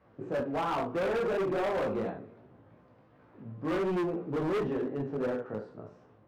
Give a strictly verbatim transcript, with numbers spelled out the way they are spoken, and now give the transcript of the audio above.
He said, wow, there they go again, bringing religion into their Christmas.